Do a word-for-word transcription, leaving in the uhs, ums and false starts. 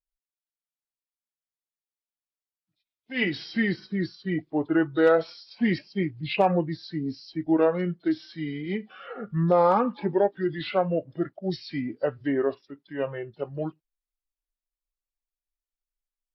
Sì, sì, sì, sì, potrebbe essere, sì, sì, diciamo di sì, sicuramente sì, ma anche proprio, diciamo, per cui sì, è vero, effettivamente, è molto